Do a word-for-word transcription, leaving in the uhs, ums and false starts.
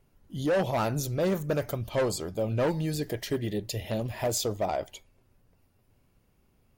Johannes may have been a composer, though no music attributed to him has survived.